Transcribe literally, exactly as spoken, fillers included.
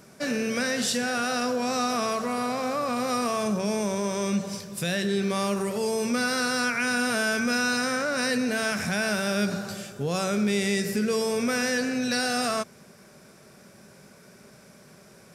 مشى وراهم فالمرء مع من أحب ومثل من لا